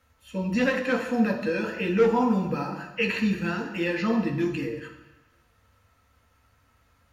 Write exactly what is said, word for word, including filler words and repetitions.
Son directeur fondateur est Laurent Lombard, écrivain et agent des deux guerres.